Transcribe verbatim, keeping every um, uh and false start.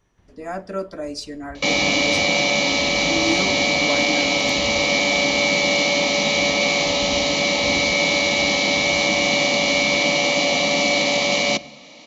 El teatro tradicional japonés, incluido Bailando.